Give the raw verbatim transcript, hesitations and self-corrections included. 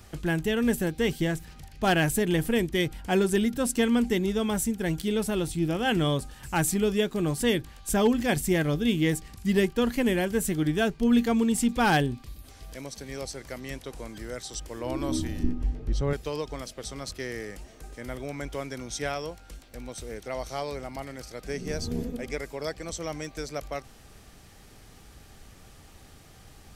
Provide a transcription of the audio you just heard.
plantearon estrategias para hacerle frente a los delitos que han mantenido más intranquilos a los ciudadanos. Así lo dio a conocer Saúl García Rodríguez, director general de Seguridad Pública Municipal. Hemos tenido acercamiento con diversos colonos y, y sobre todo con las personas que, que en algún momento han denunciado. Hemos eh, trabajado de la mano en estrategias. Hay que recordar que no solamente es la parte